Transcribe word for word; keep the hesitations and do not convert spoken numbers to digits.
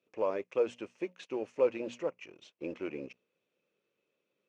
apply close to fixed or floating structures, including